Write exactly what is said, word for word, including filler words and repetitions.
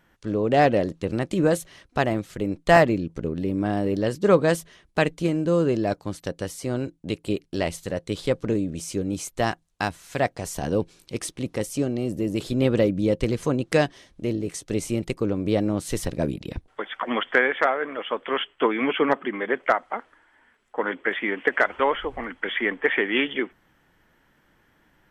explorar alternativas para enfrentar el problema de las drogas, partiendo de la constatación de que la estrategia prohibicionista ha fracasado. Explicaciones desde Ginebra y vía telefónica del expresidente colombiano César Gaviria. Pues como ustedes saben, nosotros tuvimos una primera etapa con el presidente Cardoso, con el presidente Cedillo,